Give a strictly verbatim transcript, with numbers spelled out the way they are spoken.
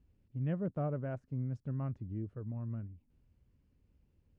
He never thought of asking Mister Montague for more money.